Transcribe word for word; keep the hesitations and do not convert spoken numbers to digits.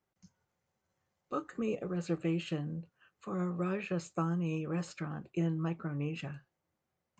Book me a reservation for a Rajasthani restaurant in Micronesia